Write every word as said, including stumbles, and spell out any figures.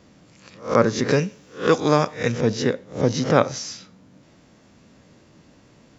Butter chicken, dhokla, and fajitas.